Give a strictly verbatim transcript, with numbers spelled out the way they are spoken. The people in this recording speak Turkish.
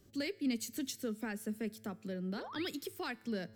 atlayıp yine çıtır çıtır felsefe kitaplarında ama iki farklı